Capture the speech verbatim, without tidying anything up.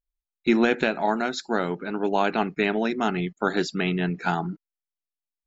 He lived at Arnos Grove and relied on family money for his main income.